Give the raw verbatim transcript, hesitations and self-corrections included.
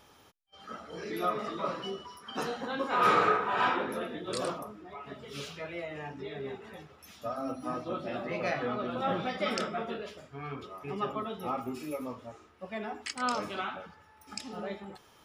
ठीक है ओके ना